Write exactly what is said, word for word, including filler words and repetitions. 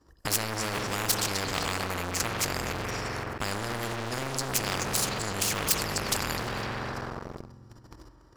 As I wrote last year about automating truck traffic, by eliminating millions of jobs in a short space of time.